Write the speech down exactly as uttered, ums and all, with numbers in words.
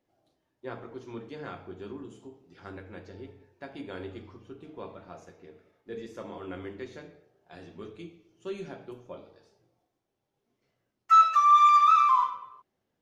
यहाँ पर कुछ मुर्गियां हैं, आपको जरूर उसको ध्यान रखना चाहिए ताकि गाने की खूबसूरती को आप बढ़ा सके। There is some ornamentation as मुर्गी, so you have to follow this.